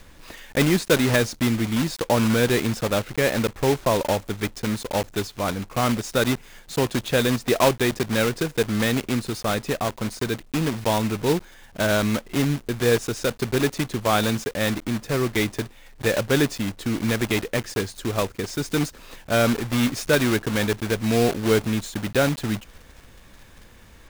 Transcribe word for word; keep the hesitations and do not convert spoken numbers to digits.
A new study has been released on murder in South Africa and the profile of the victims of this violent crime. The study sought to challenge the outdated narrative that men in society are considered invulnerable um, in their susceptibility to violence and interrogated their ability to navigate access to healthcare systems. Um, the study recommended that more work needs to be done to reach